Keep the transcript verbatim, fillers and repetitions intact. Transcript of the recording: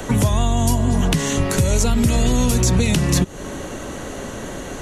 Cause I know it's been too